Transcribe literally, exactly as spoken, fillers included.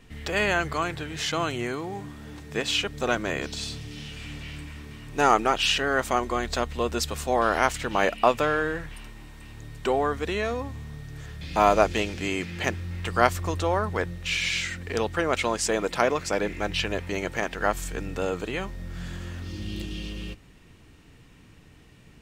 Today I'm going to be showing you this ship that I made. Now, I'm not sure if I'm going to upload this before or after my other door video, uh, that being the pantographical door, which it'll pretty much only say in the title because I didn't mention it being a pantograph in the video.